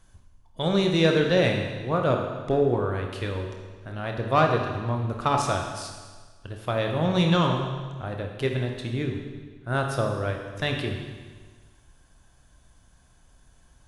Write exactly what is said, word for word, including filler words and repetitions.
Only the other day, what a boar I killed, and I divided it among the Cossacks. But if I had only known, I'd have given it to you. That's all right, thank you.